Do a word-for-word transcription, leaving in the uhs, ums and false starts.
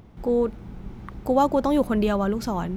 กูกูว่ากูต้องอยู่คนเดียวว่ะลูกศร